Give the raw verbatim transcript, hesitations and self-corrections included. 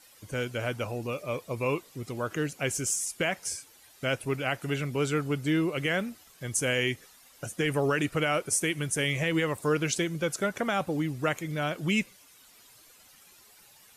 to, that had to hold a, a vote with the workers. I suspect that's what Activision Blizzard would do again and say, they've already put out a statement saying, hey, we have a further statement that's going to come out, but we recognize, we